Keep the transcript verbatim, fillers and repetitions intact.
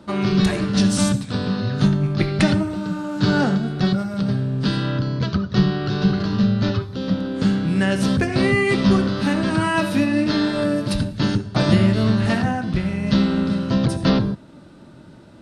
just begun. And as fate would have it, a little habit